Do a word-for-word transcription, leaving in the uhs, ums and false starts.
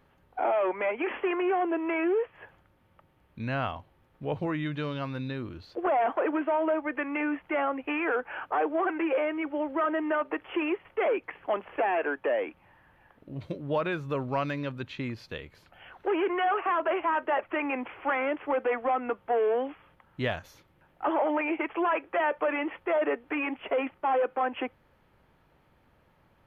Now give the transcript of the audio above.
Oh, man, you see me on the news? No. What were you doing on the news? Well, it was all over the news down here. I won the annual running of the cheesesteaks on Saturday. What is the running of the cheesesteaks? Well, you know how they have that thing in France where they run the bulls? Yes. Only it's like that, but instead of being chased by a bunch of